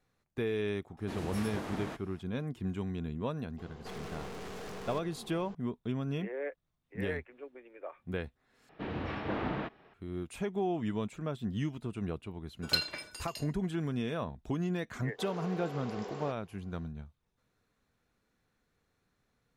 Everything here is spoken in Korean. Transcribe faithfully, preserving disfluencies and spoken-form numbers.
때 국회에서 원내 부대표를 지낸 김종민 의원 연결하겠습니다. 나와 계시죠, 의원님? 예, 예, 예. 김종민입니다. 네. 그 최고위원 출마하신 이유부터 좀 여쭤보겠습니다. 다 공통 질문이에요. 본인의 강점 예. 한 가지만 좀 꼽아주신다면요.